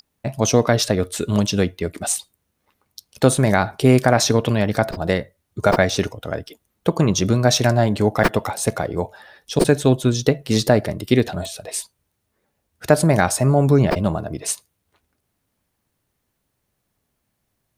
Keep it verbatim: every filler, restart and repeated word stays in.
ご紹介したよっつ、もう一度言っておきます。ひとつめが経営から仕事のやり方まで伺い知ることができる。特に自分が知らない業界とか世界を小説を通じて疑似体験できる楽しさです。ふたつめが専門分野への学びです。